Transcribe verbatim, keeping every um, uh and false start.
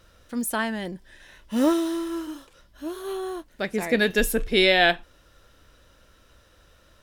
From Simon. Like he's Sorry. gonna disappear.